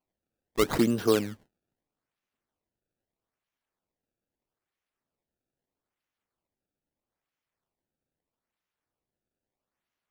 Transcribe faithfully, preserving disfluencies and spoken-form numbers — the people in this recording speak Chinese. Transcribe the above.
的青春。